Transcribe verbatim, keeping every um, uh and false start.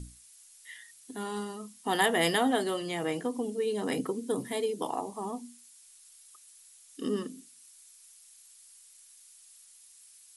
Ờ, hồi nãy bạn nói là gần nhà bạn có công viên và bạn cũng thường hay đi bộ hả? Ừm.